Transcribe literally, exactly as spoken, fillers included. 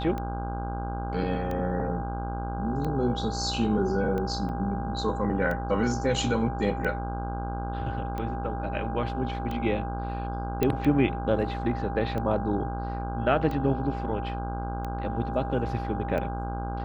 Assistiu? É... Não lembro se eu assisti, mas é... não sou familiar. Talvez eu tenha assistido há muito tempo já. Pois então, cara, eu gosto muito de filme de guerra. Tem um filme na Netflix até chamado Nada de Novo no Front. É muito bacana esse filme, cara.